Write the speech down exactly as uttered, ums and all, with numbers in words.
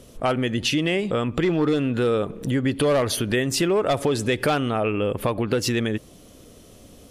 al medicinei, în primul rând iubitor al studenților, a fost decan al Facultății de Medicină.